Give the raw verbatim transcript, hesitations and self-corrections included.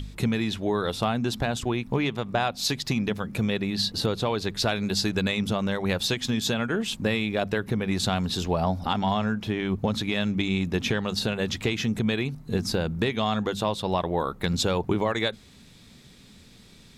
committees were assigned this past week. We have about sixteen different committees, so it's always exciting to see the names on there. We have six new senators. They got their committee assignments as well. I'm honored to once again be the chairman of the Senate Education Committee. It's a big honor, but it's also a lot of work. And so we've already got